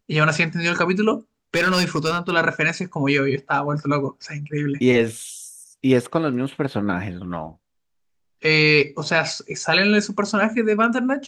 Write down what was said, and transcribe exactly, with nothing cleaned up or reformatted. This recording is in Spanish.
y aún así entendió el capítulo, pero no disfrutó tanto las referencias como yo. Yo estaba vuelto loco. O sea, increíble. Y es, y es con los mismos personajes, ¿o no? Eh, o sea, s- salen esos personajes de Bandersnatch,